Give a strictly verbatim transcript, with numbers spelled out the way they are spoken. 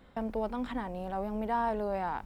จำตัวตั้งขนาดนี้แล้วยังไม่ได้เลยอ่ะ